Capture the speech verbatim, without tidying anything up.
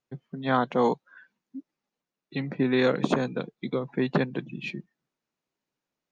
加利福尼亚州因皮里尔县的一个非建制地区。